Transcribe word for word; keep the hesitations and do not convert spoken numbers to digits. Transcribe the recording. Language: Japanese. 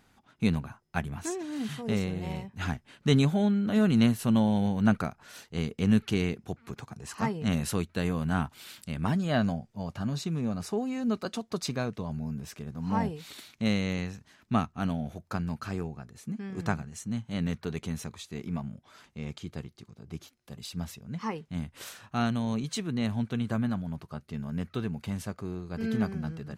いうのがあります。うんうん、そうですよね。えーはい、で日本のようにね、そのなんか、えー、エヌケー ポップとかですか、はい、えー、そういったような、えー、マニアの楽しむようなそういうのとはちょっと違うとは思うんですけれども、はい、えー、まああの北韓の歌謡がですね、うん、歌がですね、ネットで検索して今も、えー、聞いたりっていうことはできたりしますよね。はい、えー、あの一部ね本当にダメなものとかっていうのはネットでも検索ができなくなってたり